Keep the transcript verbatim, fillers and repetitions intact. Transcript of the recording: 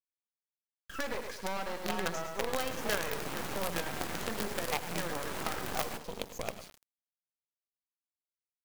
Critics wanted you to always know before the sympathetic hero part of the club.